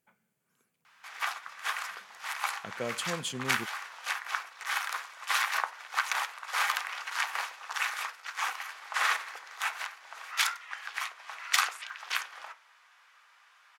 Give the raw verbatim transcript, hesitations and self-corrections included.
아까 처음 질문 듣...